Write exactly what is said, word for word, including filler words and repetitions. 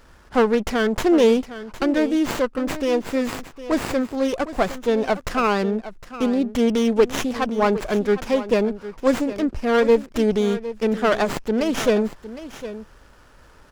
Her return to me, under these circumstances, was simply a question of time. Any duty which she had once undertaken was an imperative duty in her estimation,